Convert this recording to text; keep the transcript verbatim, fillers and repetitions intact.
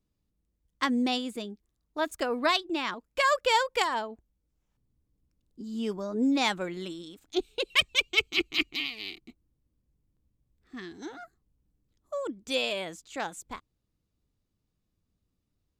Amazing. Let's go right now. Go, go, go. You will never leave. Huh? Who dares trespass?